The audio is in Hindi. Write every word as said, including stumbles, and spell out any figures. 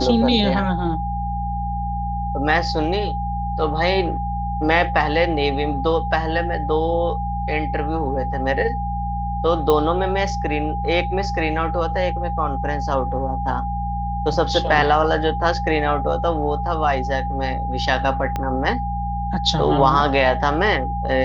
सुन्नी है, हाँ हाँ। तो मैं सुन्नी, तो भाई मैं पहले नेवी में दो पहले मैं दो इंटरव्यू हुए थे मेरे, तो दोनों में मैं स्क्रीन एक में स्क्रीन आउट हुआ था, एक में कॉन्फ्रेंस आउट हुआ था। तो सबसे अच्छा पहला वाला जो था स्क्रीन आउट हुआ था वो था वाइजैक में, विशाखापट्टनम में। अच्छा तो हाँ वहां गया था मैं।